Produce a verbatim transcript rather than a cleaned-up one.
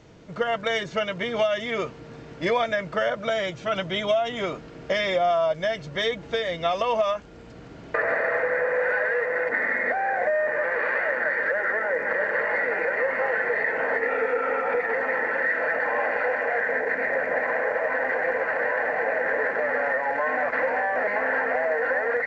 Crab legs from the B Y U. You want them crab legs from the B Y U. Hey, uh, next big thing. Aloha.